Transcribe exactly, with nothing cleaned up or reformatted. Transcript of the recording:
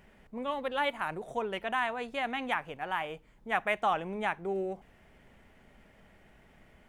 มึงก็ลองไปไล่ถามทุกคนเลยก็ได้ว่าเฮียแม่งอยากเห็นอะไรอยากไปต่อหรือมึงอยากดู